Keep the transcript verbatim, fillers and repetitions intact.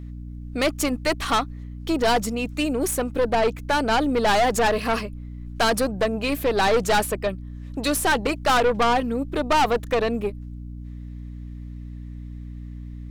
ਮੈਂ ਚਿੰਤਤ ਹਾਂ ਕੀ ਰਾਜਨੀਤੀ ਨੂੰ ਸੰਪਰਦਾਇਕਤਾ ਨਾਲ ਮਿਲਾਇਆ ਜਾ ਰਿਹਾ ਹੈ ਤਾਂ ਜੋ ਦੰਗੇ ਫੈਲਾਏ ਜਾ ਸਕਣ ਜੋ ਸਾਡੇ ਕਾਰੋਬਾਰ ਨੂੰ ਪ੍ਰਭਾਵਤ ਕਰਨਗੇ।